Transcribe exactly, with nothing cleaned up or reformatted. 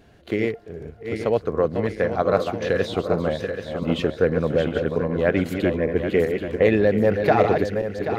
che eh, questa volta probabilmente avrà successo, come dice il premio Nobel per l'economia Rifkin, perché è il mercato che